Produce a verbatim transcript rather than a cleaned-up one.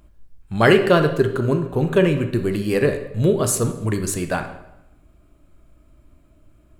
மழைக்காலத்திற்கு முன் கொங்கனை விட்டு வெளியேற முஅஸ்ஸம் முடிவு செய்தான்.